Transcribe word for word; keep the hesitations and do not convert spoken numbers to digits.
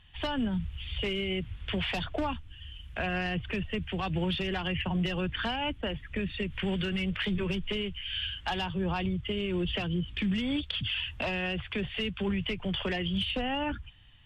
sonne, c'est pour faire quoi ? Euh, est-ce que c'est pour abroger la réforme des retraites ? Est-ce que c'est pour donner une priorité à la ruralité et aux services publics ? euh, Est-ce que c'est pour lutter contre la vie chère ?